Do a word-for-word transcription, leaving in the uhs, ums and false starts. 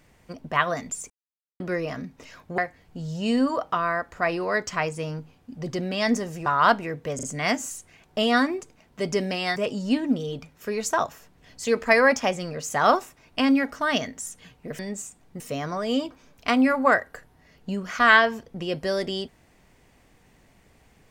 balance, equilibrium, where you are prioritizing the demands of your job, your business, and the demand that you need for yourself. So you're prioritizing yourself and your clients, your friends and family, and your work. You have the ability